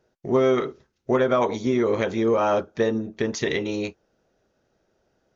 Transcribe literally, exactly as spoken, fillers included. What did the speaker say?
Well, what about you? Have you uh been been to any